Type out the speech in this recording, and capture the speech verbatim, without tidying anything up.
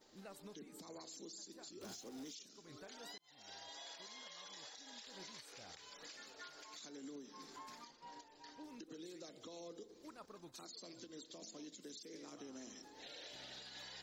Las noticias, powerful city, information. Comentarios con un amable punto de vista. Hallelujah. You believe that God has something in store for you today? Say loud, amen.